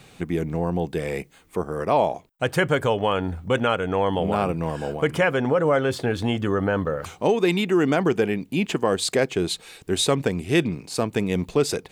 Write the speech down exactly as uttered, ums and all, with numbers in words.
to be a normal day for her at all. A typical one, but not a normal one. Not a normal one. But Kevin, what do our listeners need to remember? Oh, they need to remember that in each of our sketches, there's something hidden, something implicit.